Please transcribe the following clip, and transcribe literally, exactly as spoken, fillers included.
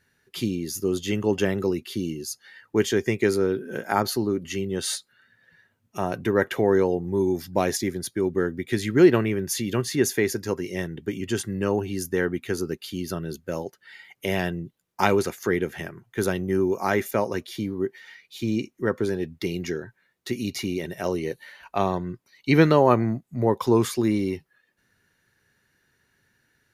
keys, those jingle jangly keys, which I think is an absolute genius uh, directorial move by Steven Spielberg, because you really don't even see, you don't see his face until the end, but you just know he's there because of the keys on his belt. And I was afraid of him because I knew, I felt like he, re- he represented danger to E T and Elliot. Um, even though I'm more closely